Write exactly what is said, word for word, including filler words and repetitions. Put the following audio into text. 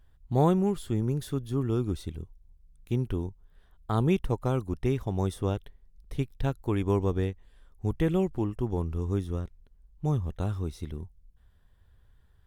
মই মোৰ ছুইমিং ছুটযোৰ লৈ গৈছিলো কিন্তু আমি থকাৰ গোটেই সময়ছোৱাত ঠিক-ঠাক কৰিবৰ বাবে হোটেলৰ পুলটো বন্ধ হৈ যোৱাত মই হতাশ হৈছিলোঁ।